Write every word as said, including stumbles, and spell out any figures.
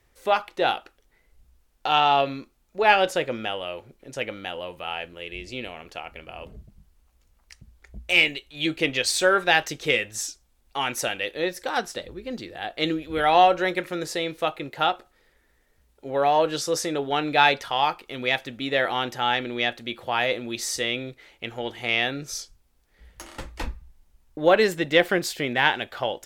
fucked up. Um, well, it's like a mellow, it's like a mellow vibe, ladies. You know what I'm talking about. And you can just serve that to kids on Sunday. It's God's Day. We can do that. And we're all drinking from the same fucking cup. We're all just listening to one guy talk, and we have to be there on time, and we have to be quiet, and we sing and hold hands. What is the difference between that and a cult?